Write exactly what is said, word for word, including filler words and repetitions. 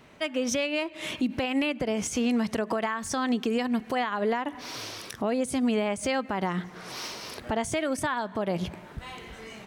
Para que llegue y penetre, ¿sí?, nuestro corazón y que Dios nos pueda hablar. Hoy ese es mi deseo para, para ser usado por Él.